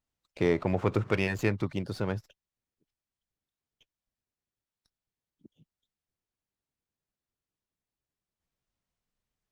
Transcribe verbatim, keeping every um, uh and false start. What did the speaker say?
¿Qué, cómo fue tu experiencia en tu quinto semestre?